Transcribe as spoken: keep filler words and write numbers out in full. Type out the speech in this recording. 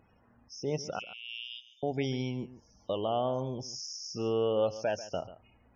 Since I'm moving along so fast,